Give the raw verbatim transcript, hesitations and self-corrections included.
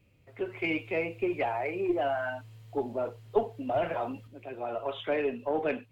Trước khi cái cái giải uh, quần vợt Úc mở rộng, người ta gọi là Australian Open,